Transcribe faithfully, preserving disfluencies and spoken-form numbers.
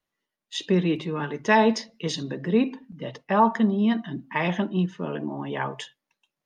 Spiritualiteit is in begryp dêr't elkenien in eigen ynfulling oan jout.